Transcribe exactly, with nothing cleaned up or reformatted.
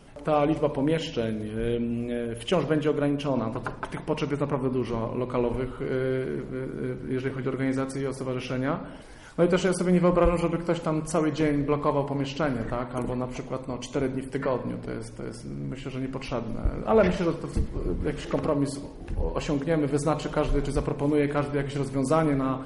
Ta liczba pomieszczeń wciąż będzie ograniczona. Tych potrzeb jest naprawdę dużo lokalowych, jeżeli chodzi o organizację i o stowarzyszenia. No i też ja sobie nie wyobrażam, żeby ktoś tam cały dzień blokował pomieszczenie, tak? Albo na przykład no, cztery dni w tygodniu. To jest, to jest myślę, że niepotrzebne. Ale myślę, że to jakiś kompromis osiągniemy, wyznaczy każdy, czy zaproponuje każdy jakieś rozwiązanie na